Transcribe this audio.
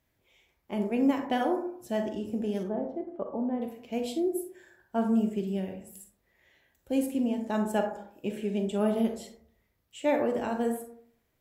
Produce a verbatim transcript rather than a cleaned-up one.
And ring that bell so that you can be alerted for all notifications of new videos. Please give me a thumbs up if you've enjoyed it. Share it with others